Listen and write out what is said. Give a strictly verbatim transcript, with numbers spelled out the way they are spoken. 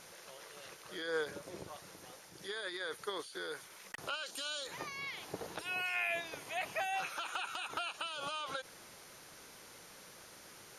Yeah. Yeah, yeah, of course, yeah. Okay. Hello, Vicar! Lovely.